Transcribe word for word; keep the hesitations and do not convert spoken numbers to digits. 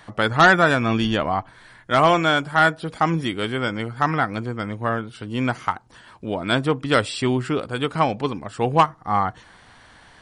摆摊大家能理解吧？然后呢，他就他们几个就在那，他们两个就在那块使劲的喊，我呢就比较羞涩，他就看我不怎么说话啊。